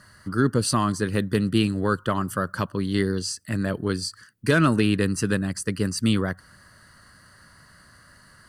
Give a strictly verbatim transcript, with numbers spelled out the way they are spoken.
group of songs that had been being worked on for a couple years and that was gonna lead into the next Against Me record.